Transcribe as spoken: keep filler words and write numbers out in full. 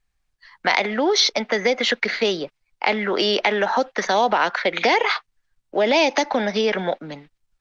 ما قالوش انت ازاي تشك فيا، قال له ايه؟ قال له حط صوابعك في الجرح ولا تكن غير مؤمن.